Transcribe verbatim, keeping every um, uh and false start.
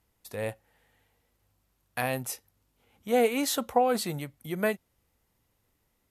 there. And yeah, it is surprising. You you meant